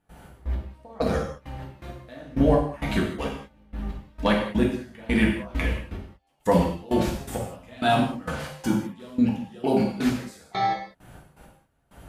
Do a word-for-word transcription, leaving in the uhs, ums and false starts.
farther and more accurately, like a guided rocket from the low volcano to the young yellow